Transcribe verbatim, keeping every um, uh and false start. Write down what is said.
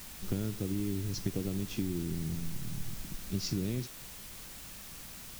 canto ali respeitosamente em silêncio.